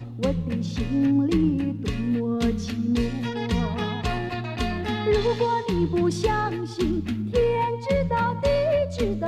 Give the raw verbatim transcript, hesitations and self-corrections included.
我的心里多么寂寞。如果你不相信，天知道地知道。